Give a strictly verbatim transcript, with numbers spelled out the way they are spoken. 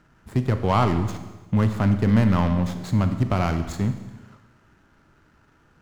και από άλλους, μου έχει φανεί και εμένα όμως σημαντική παράληψη,